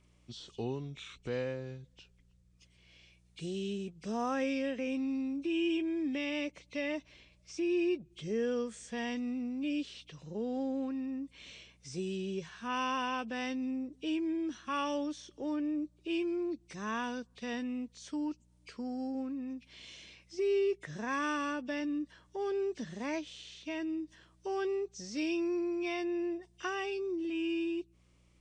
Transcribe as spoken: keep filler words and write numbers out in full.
und spät. Die Bäuerin, die Mägde, sie dürfen nicht ruhen. Sie haben im Haus und im Garten zu tun. Sie graben und rechen und singen ein Lied.